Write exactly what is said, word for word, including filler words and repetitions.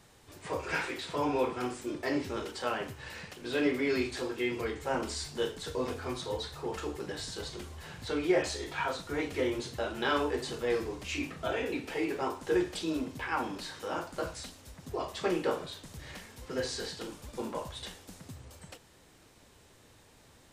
Photographics far more advanced than anything at the time. It was only really till the Game Boy Advance that other consoles caught up with this system. So yes, it has great games, and now it's available cheap. I only paid about thirteen pounds for that. That's, what, twenty dollars for this system unboxed.